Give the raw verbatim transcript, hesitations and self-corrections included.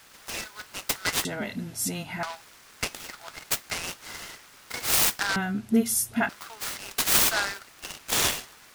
do it and see how big you want it to be. This, um, this pattern calls for so each